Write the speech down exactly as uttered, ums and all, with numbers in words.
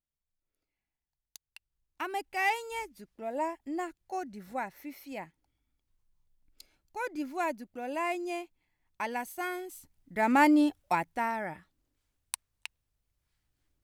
Ame kae nye dukplɔla na Côte d'Ivoire fifia? Côte d'Ivoire dukplɔlae nye Alassane Dramane Ouattara.